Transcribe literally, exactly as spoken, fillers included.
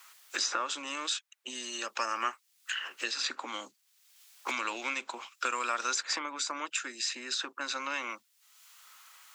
Estados Unidos y a Panamá. Es así como, como lo único, pero la verdad es que sí me gusta mucho y sí estoy pensando en,